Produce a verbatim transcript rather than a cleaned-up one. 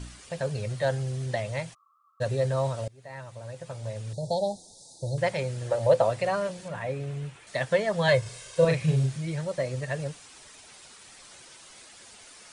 cái thử nghiệm trên đàn ấy, là piano hoặc là guitar hoặc là mấy cái phần mềm sáng tác đó. Sáng tác thì bằng mỗi tội cái đó lại trả phí ông ơi, tôi không có tiền để thử nghiệm.